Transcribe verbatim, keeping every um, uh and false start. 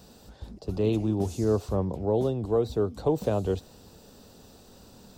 Today we will hear from Roland Grosser co-founder